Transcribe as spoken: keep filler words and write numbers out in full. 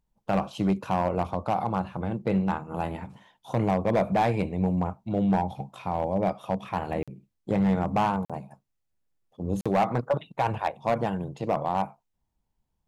ตลอดชีวิตเขาแล้วเขาก็เอามาทำให้มันเป็นหนังอะไรเงี้ยครับคนเราก็แบบได้เห็นในมุมมองมุมมองของเขาว่าแบบเขาผ่านอะไรยังไงมาบ้างอะไรครับผมรู้สึกว่ามันก็เป็นการถ่ายทอดอย่างหนึ่งที่แบบว่า